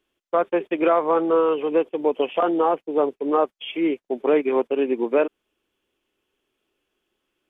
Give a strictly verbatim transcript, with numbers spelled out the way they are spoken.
Situația este gravă în județul Botoșani. Astăzi am semnat și un proiect de hotărâre de guvern